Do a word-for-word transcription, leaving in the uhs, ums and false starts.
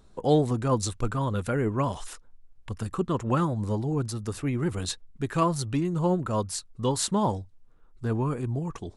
All the gods of Pagan are very wroth, but they could not whelm the lords of the three rivers, because, being home gods, though small, they were immortal.